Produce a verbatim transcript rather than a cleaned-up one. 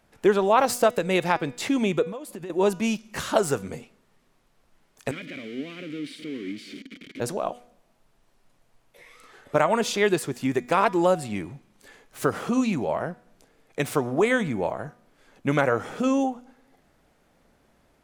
There's a lot of stuff that may have happened to me, but most of it was because of me. And I've got a lot of those stories as well. But I want to share this with you, that God loves you for who you are and for where you are, no matter who